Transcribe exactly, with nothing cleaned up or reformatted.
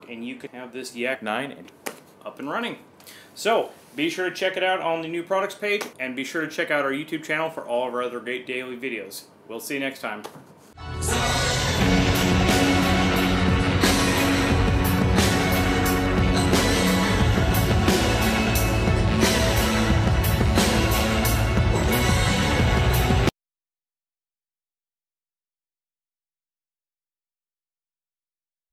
and you can have this Yak nine and up and running. So be sure to check it out on the new products page, and be sure to check out our YouTube channel for all of our other great daily videos. We'll see you next time.